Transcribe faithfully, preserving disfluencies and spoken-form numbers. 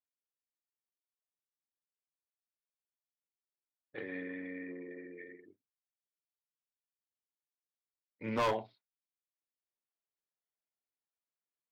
Eh, no,